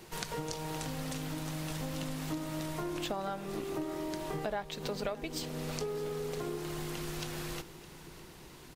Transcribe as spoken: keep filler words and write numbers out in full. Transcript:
Čo nám radšej to zrobiť?